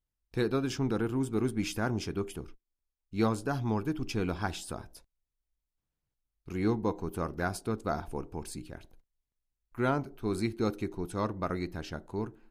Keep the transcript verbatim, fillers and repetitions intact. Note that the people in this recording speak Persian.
تعدادشون داره روز به روز بیشتر میشه دکتر. یازده مرده تو چهل و هشت ساعت. ریو با کوتار دست داد و احوال پرسی کرد. گرند توضیح داد که کوتار برای تشکر